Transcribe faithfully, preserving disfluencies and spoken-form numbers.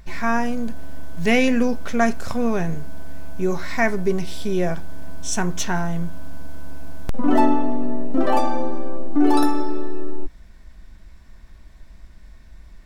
Behind, they look like ruin. You have been here some time.